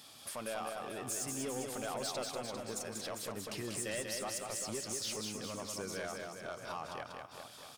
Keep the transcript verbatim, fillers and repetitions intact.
von der Inszenierung, von der Ausstattung und letztendlich auch von dem Kill selbst, was passiert, ist schon immer noch sehr, sehr hart, ja.